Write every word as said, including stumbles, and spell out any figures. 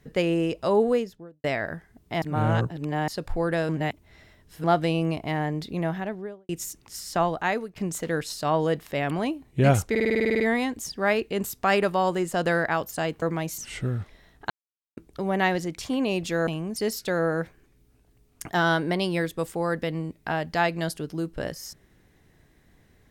They always were there and yeah. supportive, loving, and, you know, had a really solid, I would consider solid family yeah. experience, right? In spite of all these other outside for my sure. Um, when I was a teenager, my sister, um, many years before, had been uh, diagnosed with lupus.